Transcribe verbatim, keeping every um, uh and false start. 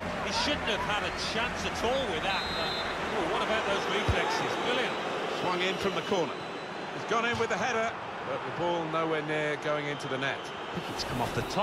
He shouldn't have had a chance at all with that. Uh, oh, what about those reflexes? Brilliant. Swung in from the corner. He's gone in with the header, but the ball nowhere near going into the net. I think it's come off the top.